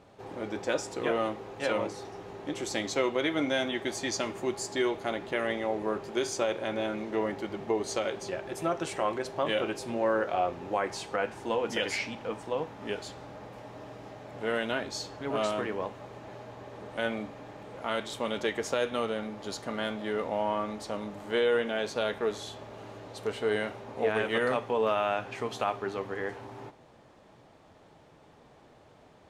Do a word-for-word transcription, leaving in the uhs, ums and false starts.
uh, the test? Yeah, or, yeah so, it was. Interesting. So, but even then, you could see some foot still kind of carrying over to this side and then going to the both sides. Yeah, it's not the strongest pump, yeah. but it's more um, widespread flow. It's yes. like a sheet of flow. Yes. Very nice. It works uh, pretty well. And I just want to take a side note and just commend you on some very nice acros, especially over yeah, I have here. a couple uh, showstoppers over here.